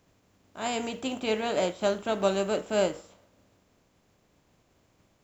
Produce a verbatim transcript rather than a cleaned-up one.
I am meeting Tyrell at Central Boulevard first